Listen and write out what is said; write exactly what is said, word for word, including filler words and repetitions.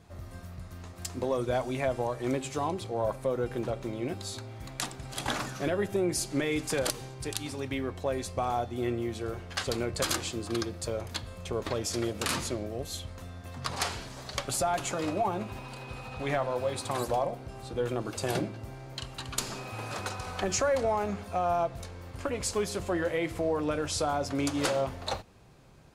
Below that we have our image drums, or our photo conducting units. And everything's made to, to easily be replaced by the end user, so no technicians needed to, to replace any of the consumables. Beside tray one, we have our waste toner bottle, so there's number ten. And tray one, uh, pretty exclusive for your A four letter size media.